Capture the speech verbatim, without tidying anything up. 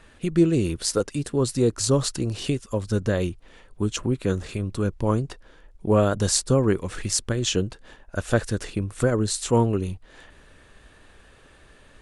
He believes that it was the exhausting heat of the day which weakened him to a point where the story of his patient affected him very strongly.